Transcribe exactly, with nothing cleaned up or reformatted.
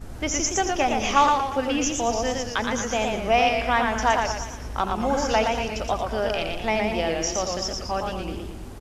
The system can help police forces understand where crime types are most likely to occur and plan their resources accordingly.